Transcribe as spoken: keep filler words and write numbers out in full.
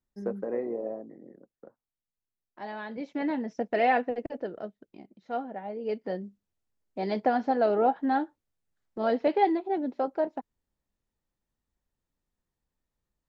مم. سفرية يعني. انا ما عنديش مانع ان السفرية على فكرة تبقى في- يعني شهر عادي جدا. يعني انت مثلا لو روحنا، ما هو الفكرة ان احنا بنفكر في